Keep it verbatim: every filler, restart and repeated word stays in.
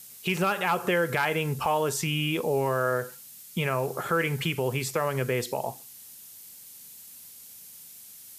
he's not out there guiding policy or, you know, hurting people. He's throwing a baseball.